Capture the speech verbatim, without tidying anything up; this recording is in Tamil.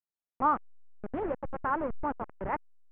எப்ப பார்த்தாலும் உமா சாப்பிடுற